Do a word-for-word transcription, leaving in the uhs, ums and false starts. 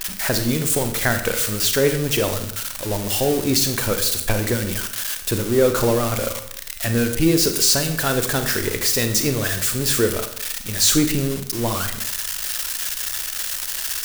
has a uniform character from the Strait of Magellan along the whole eastern coast of Patagonia to the Rio Colorado, and it appears that the same kind of country extends inland from this river in a sweeping line.